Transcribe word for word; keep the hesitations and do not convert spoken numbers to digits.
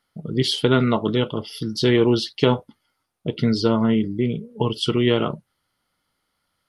D isefra n Neɣli ɣef Lezzayer uzekka, akken za a yelli, ur ttru ara.